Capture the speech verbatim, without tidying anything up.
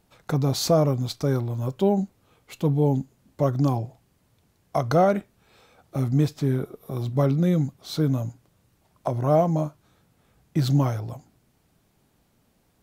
когда Сара настояла на том, чтобы он прогнал Агарь вместе с больным сыном Авраама Измаилом.